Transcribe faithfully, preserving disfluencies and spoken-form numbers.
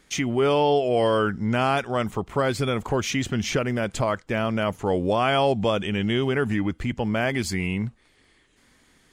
she will or not run for president. Of course, she's been shutting that talk down now for a while, but in a new interview with People magazine,